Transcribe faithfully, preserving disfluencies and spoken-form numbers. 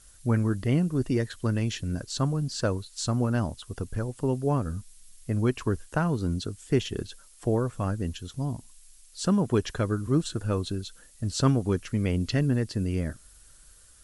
When we're damned with the explanation that someone soused someone else with a pailful of water, in which were thousands of fishes four or five inches long, some of which covered roofs of houses, and some of which remained ten minutes in the air.